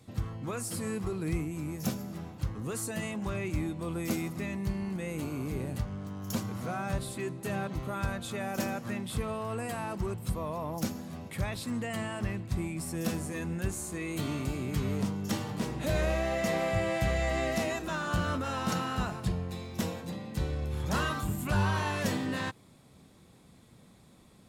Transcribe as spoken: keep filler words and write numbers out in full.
was to believe the same way you believed in me. If I should doubt and cry and shout out, then surely I would fall, crashing down in pieces in the sea. Hey mama, I'm flying now.